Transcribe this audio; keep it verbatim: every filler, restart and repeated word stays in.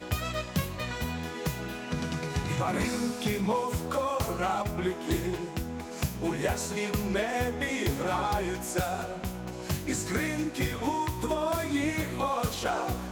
Хмаринки, мов кораблики, у яснім небі граються, і скринки у твоїх очах